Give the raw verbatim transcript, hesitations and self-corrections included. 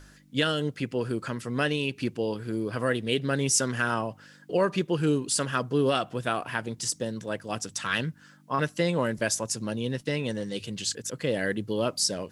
young, people who come from money, people who have already made money somehow, or people who somehow blew up without having to spend like lots of time on a thing or invest lots of money in a thing. And then they can just, it's okay, I already blew up, so